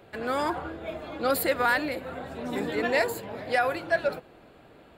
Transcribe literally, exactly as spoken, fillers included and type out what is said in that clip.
No, no se vale, ¿entiendes? Y ahorita los